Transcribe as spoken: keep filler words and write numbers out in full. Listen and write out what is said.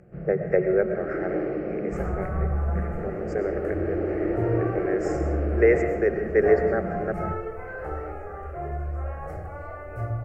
te, te ayuda a trabajar esa parte. No sé, de repente te pones, lees, te, te lees una, una